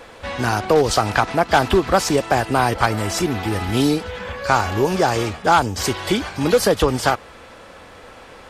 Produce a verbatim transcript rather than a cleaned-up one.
นาโต้สั่งขับนักการทูตรัสเซียแปดนายภายในสิ้นเดือนนี้ข้าหลวงใหญ่ด้านสิทธิมนุษยชนสัก